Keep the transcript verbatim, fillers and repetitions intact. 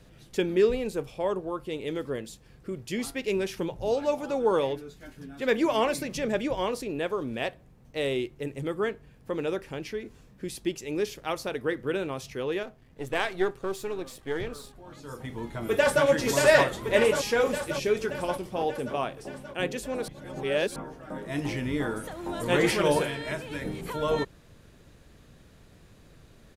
to millions of hardworking immigrants who do speak English from all over the world. Jim, have you honestly, Jim, have you honestly never met a an immigrant from another country who speaks English outside of Great Britain and Australia? Is that your personal experience? Of course there are people who come. But that's not what you said, and it shows it shows your cosmopolitan bias. And I just want to yes, engineer racial and ethnic flow.